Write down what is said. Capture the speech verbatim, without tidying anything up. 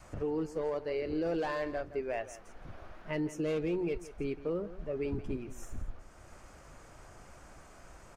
rules over the yellow land of the West, enslaving its people, the Winkies.